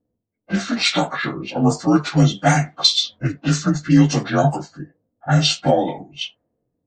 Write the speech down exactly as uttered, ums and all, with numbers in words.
Different structures are referred to as banks in different fields of geography, as follows.